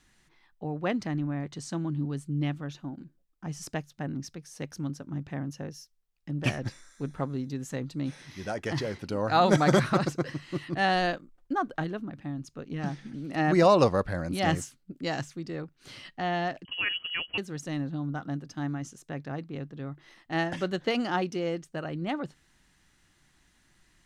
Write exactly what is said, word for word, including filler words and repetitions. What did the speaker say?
or went anywhere to someone who was never at home. I suspect spending six months at my parents' house in bed would probably do the same to me. Did that get you out the door? Oh my God. Uh, not, I love my parents, but yeah. Uh, we all love our parents, Yes, Dave. Yes, we do. Uh, kids were staying at home that length of time, I suspect I'd be out the door. Uh, but the thing I did that I never th-